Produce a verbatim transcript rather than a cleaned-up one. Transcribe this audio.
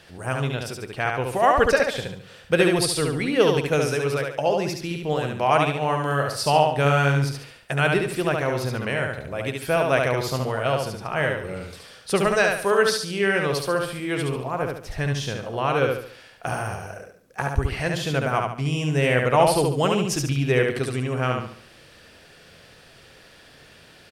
rounding us at the Capitol for our protection. But it was surreal because there was like all these people in body armor, assault guns, and I didn't feel like I was in America. Like it felt like I was somewhere else entirely. So from that first year and those first few years, there was a lot of tension, a lot of uh, apprehension about being there, but also wanting to be there because we knew how